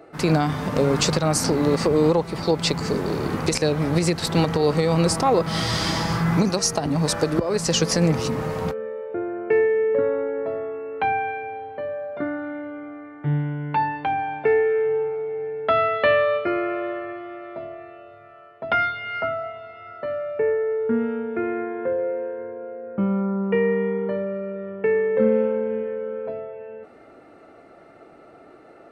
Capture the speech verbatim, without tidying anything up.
Дитина, чотирнадцять років хлопчик, після візиту стоматолога його не стало. Ми до останнього сподівалися, що це не він.